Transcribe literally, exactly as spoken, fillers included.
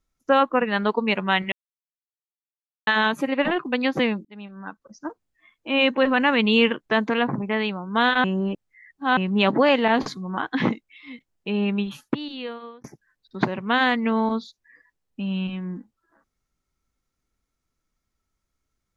Estaba coordinando con mi hermano a celebrar el cumpleaños de, de mi mamá, pues, ¿no? Eh, pues van a venir tanto la familia de mi mamá, eh, a- eh, mi abuela, su mamá, eh, mis tíos, sus hermanos, em,